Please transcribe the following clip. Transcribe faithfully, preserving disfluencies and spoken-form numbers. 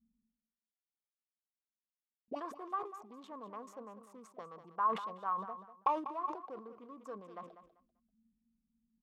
Lo Stellaris Vision Enhancement System di Bausch and Lomb è ideato per l'utilizzo nella